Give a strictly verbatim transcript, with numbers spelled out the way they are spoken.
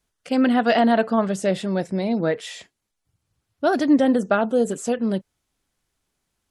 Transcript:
came and, have a, and had a conversation with me, which, well, it didn't end as badly as it certainly